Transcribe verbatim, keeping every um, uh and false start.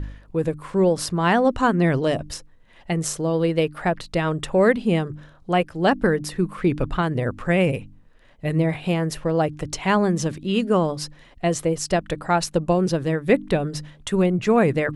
with a cruel smile upon their lips, and slowly they crept down toward him like leopards who creep upon their prey. And their hands were like the talons of eagles as they stepped across the bones of their victims to enjoy their